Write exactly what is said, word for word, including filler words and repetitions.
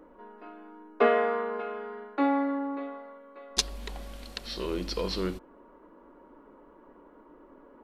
So it's also